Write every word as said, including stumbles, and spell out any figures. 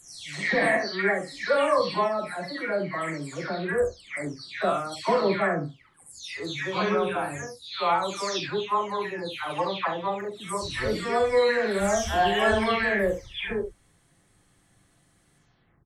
Yeah, like, oh, Bob, I think it was Barnum. What time is it? Like, uh, total time. It's zero time. So I'll go just one more minute. I want to find one minute to go. Just one more minute, huh? One more minute.